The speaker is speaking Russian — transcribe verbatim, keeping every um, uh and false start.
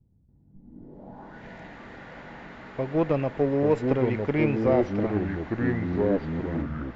Погода на полуострове Крым завтра.